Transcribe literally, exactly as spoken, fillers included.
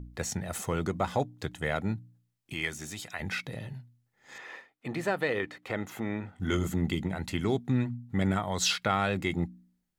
dessen Erfolge behauptet werden, ehe sie sich einstellen. In dieser Welt kämpfen Löwen gegen Antilopen, Männer aus Stahl gegen